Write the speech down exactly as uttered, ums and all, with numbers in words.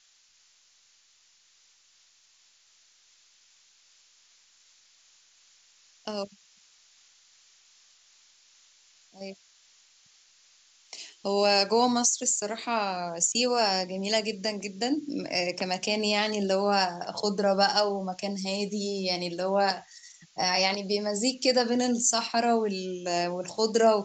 اه. أيوة. هو جوه مصر الصراحة سيوة جميلة جدا جدا. م- آه، كمكان يعني اللي هو خضرة بقى ومكان هادي، يعني اللي هو آه، يعني بمزيج كده بين الصحراء وال- والخضرة